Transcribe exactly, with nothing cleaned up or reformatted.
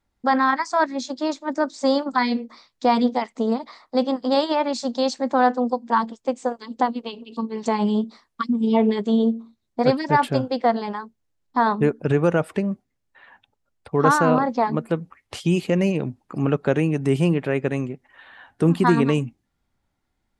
बनारस और ऋषिकेश मतलब same vibe carry करती है। लेकिन यही है, ऋषिकेश में थोड़ा तुमको प्राकृतिक सुंदरता भी देखने को मिल जाएगी, पहाड़, नदी, रिवर अच्छा अच्छा। राफ्टिंग भी कर लेना। हाँ। रि, रिवर राफ्टिंग थोड़ा सा, हाँ और क्या। मतलब ठीक है नहीं, मतलब करेंगे, देखेंगे, ट्राई करेंगे। तुम की हाँ थी कि हाँ। नहीं?